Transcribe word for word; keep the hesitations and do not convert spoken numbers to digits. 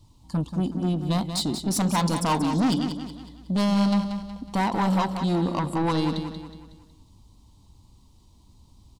completely vent to, because sometimes that's all we need, then that will help you avoid